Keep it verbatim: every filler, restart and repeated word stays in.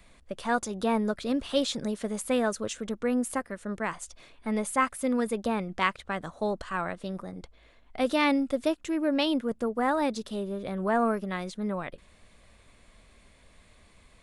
The Celt again looked impatiently for the sails which were to bring succor from Brest, and the Saxon was again backed by the whole power of England. Again, the victory remained with the well-educated and well-organized minority.